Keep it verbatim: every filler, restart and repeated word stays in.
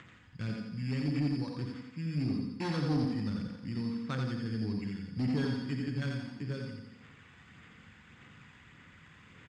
that the engine what the fuel in a multi-man. We don't find it anymore because it, it has it has